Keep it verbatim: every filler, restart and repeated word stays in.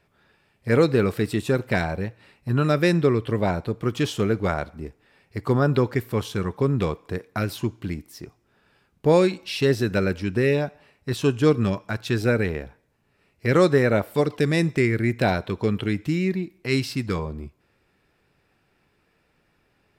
Erode lo fece cercare e, non avendolo trovato, processò le guardie e comandò che fossero condotte al supplizio. Poi scese dalla Giudea e soggiornò a Cesarea. Erode era fortemente irritato contro i Tiri e i Sidoni.